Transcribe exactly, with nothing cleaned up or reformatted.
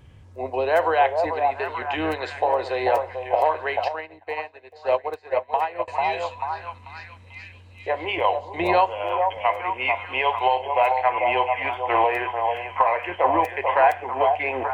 whatever activity that you're doing as far as a, uh, a heart rate training band, and it's, uh, what is it, a MyoFuse? Yeah, Mio. Mio? Uh, the company, Mio Global dot com, the MyoFuse, their latest product. Just a real attractive looking